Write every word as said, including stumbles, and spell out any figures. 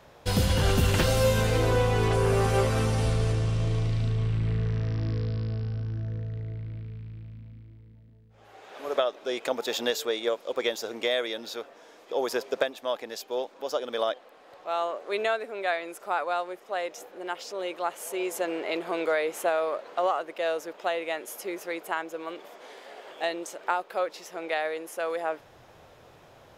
What about the competition this week? You're up against the Hungarians, always the benchmark in this sport. What's that going to be like? Well, we know the Hungarians quite well. We've played the National League last season in Hungary, so a lot of the girls we've played against two, three times a month. And our coach is Hungarian, so we have